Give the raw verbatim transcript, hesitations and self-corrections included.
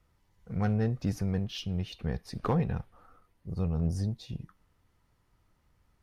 Man nennt diese Menschen nicht mehr Zigeuner, sondern Sinti.